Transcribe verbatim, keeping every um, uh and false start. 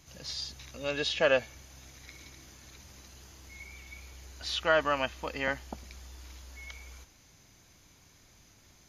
This, I'm going to just try to scribe around my foot here.